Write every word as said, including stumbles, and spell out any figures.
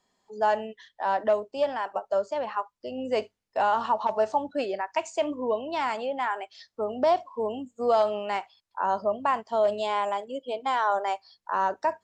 Dần, ờ, đầu tiên là bọn tớ sẽ phải học kinh dịch, ờ, học học về phong thủy là cách xem hướng nhà như nào này, hướng bếp, hướng giường này, ờ, hướng bàn thờ nhà là như thế nào này, à, các